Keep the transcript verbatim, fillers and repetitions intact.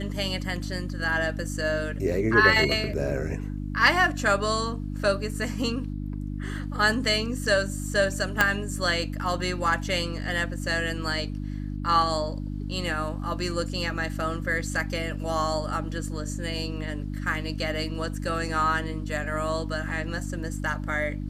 been paying attention to that episode. Yeah, you can go back I, and look at that, right? I have trouble focusing on things, so so sometimes, like, I'll be watching an episode and, like, I'll, you know, I'll be looking at my phone for a second while I'm just listening and kind of getting what's going on in general, but I must have missed that part.